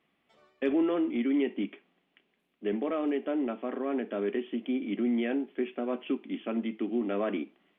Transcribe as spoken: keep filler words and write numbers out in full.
Egunon Iruñetik. Denbora honetan Nafarroan eta bereziki Iruñean festa batzuk izan ditugu nabari.